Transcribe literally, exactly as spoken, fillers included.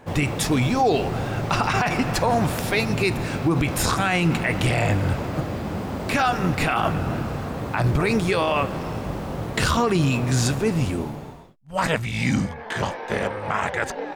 The Tuyul, I don't think it will be trying again. Come, come, and bring your colleagues with you. What have you got there, maggot?